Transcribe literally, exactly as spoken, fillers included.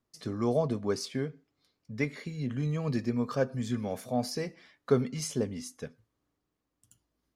Laurent de Boissieu décrit l'Union des démocrates musulmans français comme islamiste.